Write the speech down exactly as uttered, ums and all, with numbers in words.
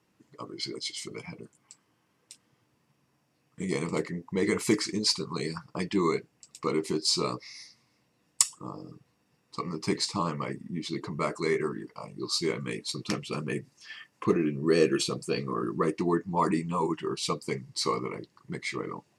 Obviously, that's just for the header. Again, if I can make it a fix instantly, I do it. But if it's uh, uh, something that takes time, I usually come back later. You'll see I may, sometimes I may put it in red or something, or write the word Marty note or something so that I make sure I don't